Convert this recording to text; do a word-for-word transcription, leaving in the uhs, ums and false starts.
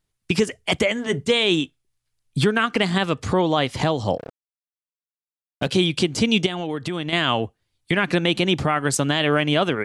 Because at the end of the day, you're not going to have a pro-life hellhole. Okay, you continue down what we're doing now, you're not going to make any progress on that or any other